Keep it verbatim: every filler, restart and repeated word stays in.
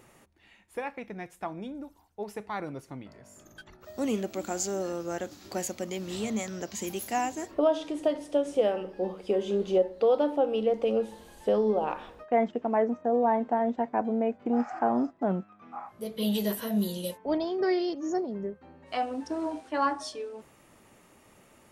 Será que a internet está unindo ou separando as famílias? Unindo por causa, agora com essa pandemia, né, não dá pra sair de casa. Eu acho que está distanciando, porque hoje em dia toda a família tem um celular. Porque a gente fica mais no celular, então a gente acaba meio que não se falando tanto. Depende da família. Unindo e desunindo. É muito relativo.